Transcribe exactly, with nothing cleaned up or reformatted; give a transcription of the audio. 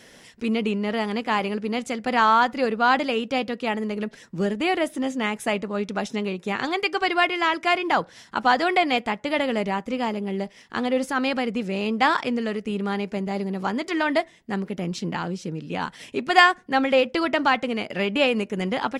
പിന്നെ ഡിന്നർ അങ്ങനെ കാര്യങ്ങൾ. പിന്നെ ചിലപ്പോൾ രാത്രി ഒരുപാട് ലേറ്റ് ആയിട്ടൊക്കെ ആണെന്നുണ്ടെങ്കിലും വെറുതെ ഒരു രസത്തിന് സ്നാക്സ് ആയിട്ട് പോയിട്ട് ഭക്ഷണം കഴിക്കുക, അങ്ങനത്തെ ഒക്കെ പരിപാടിയുള്ള ആൾക്കാരുണ്ടാവും. അപ്പോൾ അതുകൊണ്ട് തന്നെ തട്ടുകടകൾ രാത്രി കാലങ്ങളിൽ അങ്ങനെ ഒരു സമയപരിധി വേണ്ട എന്നുള്ളൊരു തീരുമാനം ഇപ്പം എന്തായാലും ഇങ്ങനെ വന്നിട്ടുള്ളതുകൊണ്ട് നമുക്ക് ടെൻഷൻ്റെ ആവശ്യമില്ല. ഇപ്പതാ നമ്മുടെ എട്ടുകൂട്ടം പാട്ട് ഇങ്ങനെ റെഡി ആയി നിൽക്കുന്നുണ്ട്. അപ്പോൾ